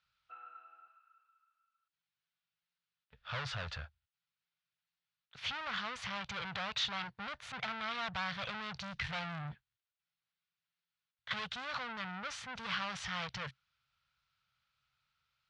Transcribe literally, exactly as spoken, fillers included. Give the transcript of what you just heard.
Haushalte. Viele Haushalte in Deutschland nutzen erneuerbare Energiequellen. Regierungen müssen die Haushalte